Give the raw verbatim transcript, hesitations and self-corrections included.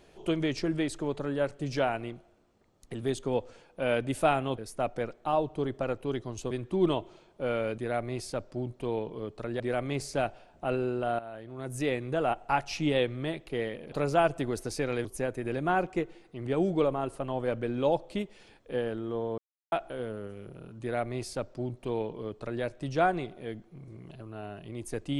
Invece il vescovo tra gli artigiani, il vescovo eh, di Fano sta per autoriparatori con ventuno, eh, dirà messa appunto eh, tra gli dirà messa alla, in un'azienda, la A C M, che è Trasarti questa sera alle Negoziati delle Marche, in via Ugo la Malfa nove a Bellocchi, eh, lo eh, dirà messa appunto eh, tra gli artigiani, eh, è una iniziativa